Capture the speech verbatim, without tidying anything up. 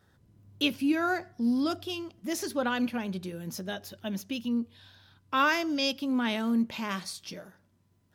If you're looking, this is what I'm trying to do. And so that's, I'm speaking, I'm making my own pasture.